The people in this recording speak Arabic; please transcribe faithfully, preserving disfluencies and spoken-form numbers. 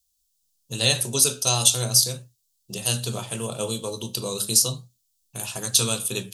اللي هي في الجزء بتاع شرق آسيا. دي حاجة بتبقى حلوة قوي برضه، بتبقى رخيصة. حاجات شبه الفلبين